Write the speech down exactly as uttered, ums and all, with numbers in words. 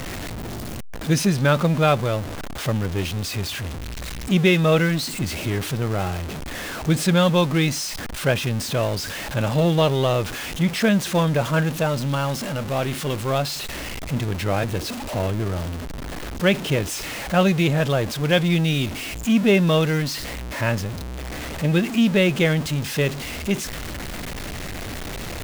This is Malcolm Gladwell from Revisionist History. eBay Motors is here for the ride. With some elbow grease, fresh installs, and a whole lot of love, you transformed one hundred thousand miles and a body full of rust into a drive that's all your own. Brake kits, L E D headlights, whatever you need, eBay Motors has it. And with eBay Guaranteed Fit, it's